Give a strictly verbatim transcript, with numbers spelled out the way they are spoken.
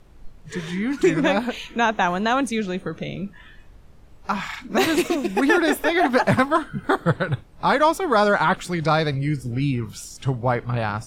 Did you do that? Not that one. That one's usually for peeing. Uh, that is the weirdest thing I've ever heard. I'd also rather actually die than use leaves to wipe my ass.